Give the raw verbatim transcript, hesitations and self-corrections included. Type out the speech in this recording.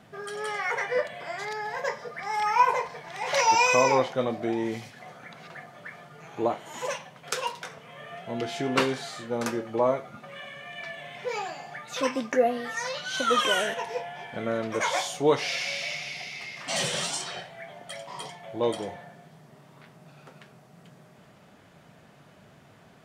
The color is gonna be black. On the shoelace is gonna be black. Should be gray. Should be gray. And then the swoosh logo.